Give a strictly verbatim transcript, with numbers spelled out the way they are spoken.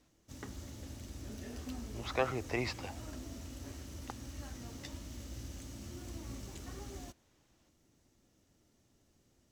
Ну скажи, триста.